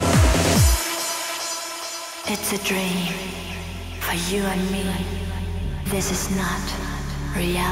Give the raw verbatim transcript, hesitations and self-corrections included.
It's a dream for you and me. This is not reality.